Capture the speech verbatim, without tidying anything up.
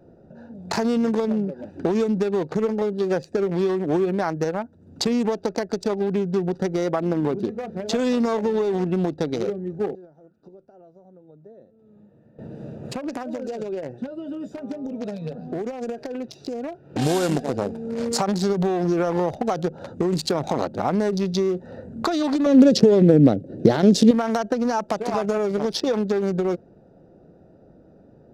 다니는 건 오염되고 그런 거 했을 때는 오염, 오염이 안 되나? 저희부터 깨끗이 하고 우리도 못하게 맞는 거지. 저희는 왜 우리 못하게 해? 오염이고 그거 따라서 하는 건데. 저기 단속이야 저게. 저도 저기 상처 부리고 다니잖아. 오라 그랬까 일로 취재해라? 뭐해 먹고 다니? 상수보험이라고 허가죠. 음식점 허가죠. 안 해주지. 그 여기만 그래 조합면만. 양수리만 갔다 그냥 아파트가 들어가고 수영장이 들어.